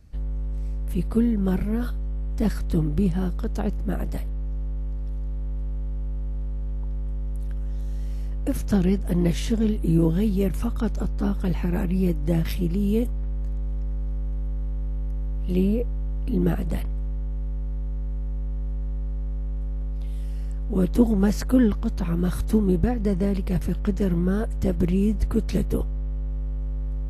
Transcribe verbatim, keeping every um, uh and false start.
في كل مرة تختم بها قطعة معدن. افترض أن الشغل يغير فقط الطاقة الحرارية الداخلية للمعدن، وتغمس كل قطعة مختومة بعد ذلك في قدر ماء تبريد كتلته.